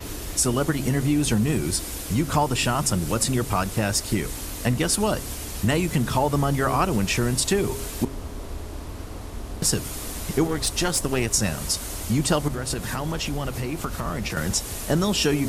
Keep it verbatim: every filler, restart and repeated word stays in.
Celebrity interviews or news, you call the shots on what's in your podcast queue. And guess what? Now you can call them on your auto insurance too. It works just the way it sounds. You tell Progressive how much you want to pay for car insurance, and they'll show you